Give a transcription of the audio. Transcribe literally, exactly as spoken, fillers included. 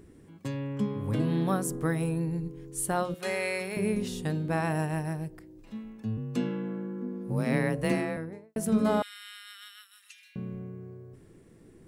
We must bring salvation back where there is love.